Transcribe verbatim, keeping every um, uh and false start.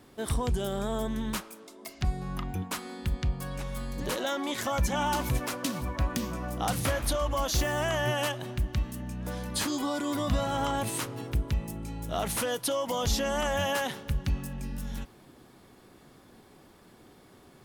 خودم دلم میخواد حرف حرف تو باشه، تو بارون و برف حرف تو باشه.